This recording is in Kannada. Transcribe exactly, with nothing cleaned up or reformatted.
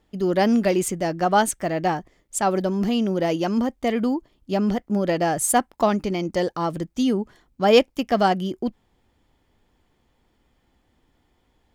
ಇದು ರನ್ ಗಳಿಸಿದ ಗವಾಸ್ಕರರ ಸಾವಿರದ ಒಂಬೈನೂರ ಎಂಬತ್ತೆರಡು-ಎಂಬತ್ತ್ಮೂರರ ಸಬ್-ಕಾಂಟಿನೆಂಟಲ್ ಆವೃತ್ತಿಯು ವೈಯಕ್ತಿಕವಾಗಿ ಉತ್ತಮ